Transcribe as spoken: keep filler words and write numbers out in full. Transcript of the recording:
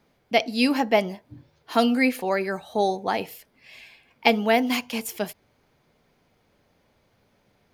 that you have been hungry for your whole life. And when that gets fulfilled,